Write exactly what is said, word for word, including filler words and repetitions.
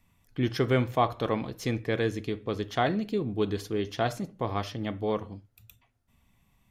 Ключовим фактором оцінки ризиків позичальників буде своєчасність погашення боргу.